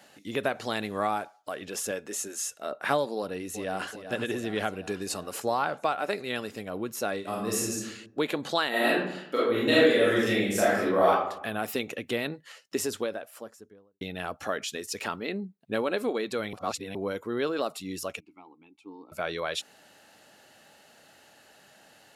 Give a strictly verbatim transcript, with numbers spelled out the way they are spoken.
You get that planning right, like you just said, this is a hell of a lot easier than it is if you're having to do this on the fly. But I think the only thing I would say on this is we can plan, but we never get everything exactly right. And I think, again, this is where that flexibility in our approach needs to come in. You know, whenever we're doing work, we really love to use like a developmental evaluation.